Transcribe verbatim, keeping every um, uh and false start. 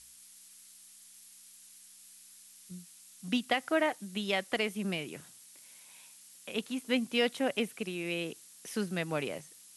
Bitácora, día tres y medio. equis veintiocho escribe sus memorias.